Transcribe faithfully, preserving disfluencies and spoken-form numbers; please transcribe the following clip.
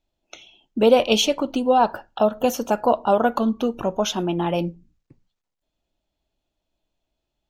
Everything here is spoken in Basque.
Bere exekutiboak aurkeztutako aurrekontu proposamenaren.